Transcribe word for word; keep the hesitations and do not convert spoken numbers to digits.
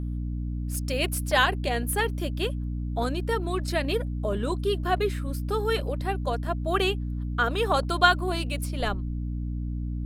Stage চার cancer থেকে অনিতা মুরজানির অলৌকিকভাবে সুস্থ হয়ে ওঠার কথা পড়ে আমি হতবাক হয়ে গেছিলাম!